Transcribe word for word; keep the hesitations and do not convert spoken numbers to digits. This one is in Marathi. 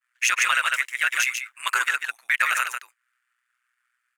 शबरीमालामध्ये या दिवशी मकर विलक्कू पेटवला जातो.